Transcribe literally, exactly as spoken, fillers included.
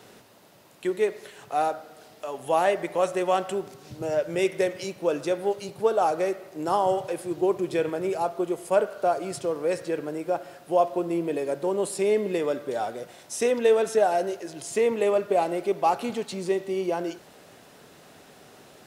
क्योंकि why because they want to make them equal. जब वो इक्वल आ गए, now if you go to Germany, आपको जो फ़र्क था ईस्ट और वेस्ट जर्मनी का वो आपको नहीं मिलेगा, दोनों सेम लेवल पे आ गए। सेम लेवल से आने सेम लेवल पे आने के बाकी जो चीज़ें थी, यानी